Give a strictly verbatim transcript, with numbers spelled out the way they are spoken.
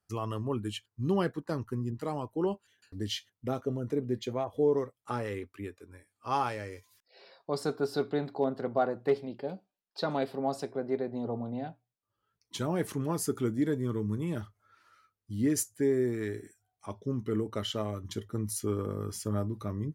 la nămol, deci nu mai puteam când intram acolo. Deci dacă mă întreb de ceva horror, aia e, prietene, aia e. O să te surprind cu o întrebare tehnică. Cea mai frumoasă clădire din România? Cea mai frumoasă clădire din România este, acum pe loc așa, încercând să, să-mi aduc aminte,